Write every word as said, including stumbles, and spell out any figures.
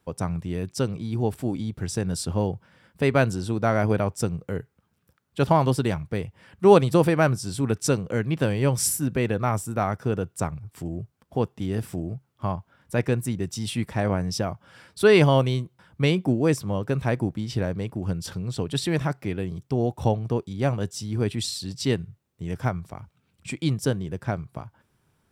涨跌正一或负一 percent 的时候，费半指数大概会到正二，就通常都是两倍。如果你做费半指数的正二，你等于用四倍的纳斯达克的涨幅或跌幅，哦，在跟自己的积蓄开玩笑。所以，哦，你美股为什么跟台股比起来美股很成熟，就是因为它给了你多空都一样的机会去实践你的看法，去印证你的看法。